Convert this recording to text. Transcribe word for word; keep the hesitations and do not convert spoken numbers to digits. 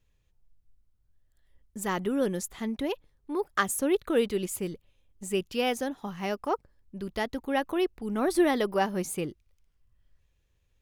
যাদুৰ অনুষ্ঠানটোৱে মোক আচৰিত কৰি তুলিছিল যেতিয়া এজন সহায়কক দুটা টুকুৰা কৰি পুনৰ জোৰা লগোৱা হৈছিল।